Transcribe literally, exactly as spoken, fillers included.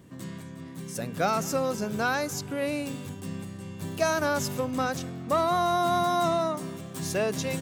Sandcastles and ice cream can't ask for much more. Searching